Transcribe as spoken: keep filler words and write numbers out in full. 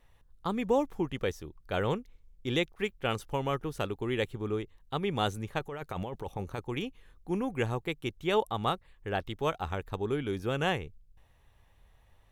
আমি বৰ ফূৰ্তি পাইছোঁ কাৰণ ইলেক্ট্ৰিক ট্ৰান্সফৰ্মাৰটো চালু কৰি ৰাখিবলৈ আমি মাজনিশা কৰা কামৰ প্ৰশংসা কৰি কোনো গ্ৰাহকে কেতিয়াও আমাক ৰাতিপুৱাৰ আহাৰ খাবলৈ লৈ যোৱা নাই।